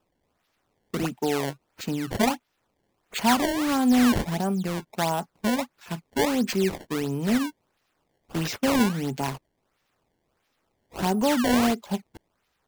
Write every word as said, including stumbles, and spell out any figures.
그리고 진짜 촬영하는 사람들과 더 가까워질 수 있는 기술입니다. 작업에